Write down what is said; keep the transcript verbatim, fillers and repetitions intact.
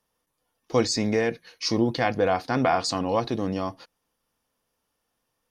پل سینگر شروع کرد به رفتن به اقصا نقاط دنیا